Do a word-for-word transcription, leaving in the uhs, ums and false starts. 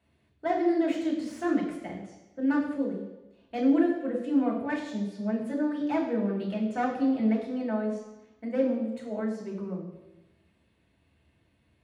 Levin understood to some extent, but not fully, and would have put a few more questions when suddenly everyone began talking and making a noise, and they moved towards the big room.